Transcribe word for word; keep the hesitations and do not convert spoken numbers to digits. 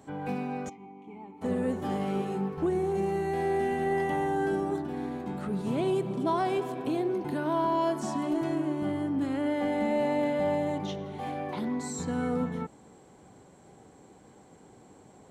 Together they will create life in God's image, and so